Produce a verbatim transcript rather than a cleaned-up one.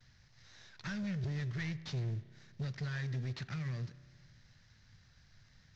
I will be a great king, not like the wicked Harold